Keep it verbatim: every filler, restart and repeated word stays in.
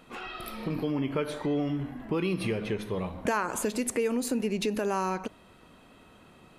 Cum comunicați cu părinții acestora? Da, să știți că eu nu sunt dirigentă la